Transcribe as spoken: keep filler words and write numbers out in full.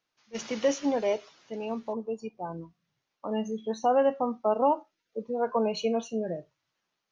Vestit de senyoret, tenia un poc de gitano; on es disfressava de fanfarró tots el reconeixien el senyoret.